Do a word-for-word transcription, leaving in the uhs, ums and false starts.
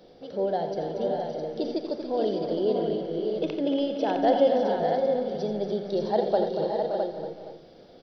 थोड़ा जल्दी, किसी को थोड़ी देर में, इसलिए ज़्यादा जरूरी है जिंदगी के हर पल के हर पल